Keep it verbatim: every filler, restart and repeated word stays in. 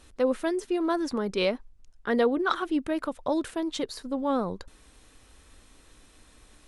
They were friends of your mother's, my dear, and I would not have you break off old friendships for the world.